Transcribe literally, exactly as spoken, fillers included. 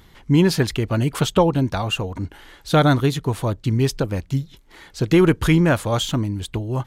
mineselskaberne ikke forstår den dagsorden, så er der en risiko for, at de mister værdi. Så det er jo det primære for os som investorer.